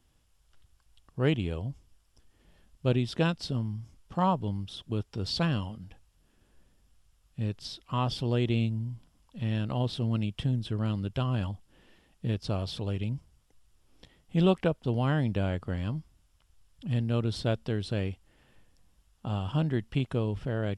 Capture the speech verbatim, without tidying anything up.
radio, but he's got some problems with the sound. It's oscillating, and also when he tunes around the dial, it's oscillating. He looked up the wiring diagram and noticed that there's a, a one hundred picofarad